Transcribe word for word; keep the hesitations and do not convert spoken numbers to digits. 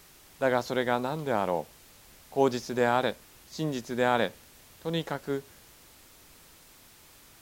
だがそれが何であろう、口実であれ真実であれ、とにかく